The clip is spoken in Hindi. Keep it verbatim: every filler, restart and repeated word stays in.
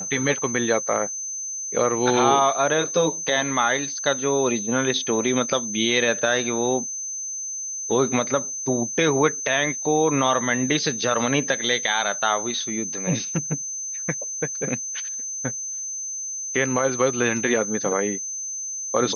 टीममेट को मिल जाता है और वो। हाँ, अरे तो कैन माइल्स का जो ओरिजिनल स्टोरी मतलब ये रहता है कि वो वो एक मतलब टूटे हुए टैंक को नॉर्मंडी से जर्मनी तक लेके आ रहा था विश्व युद्ध में। केन माइल्स बहुत लेजेंडरी आदमी था भाई। और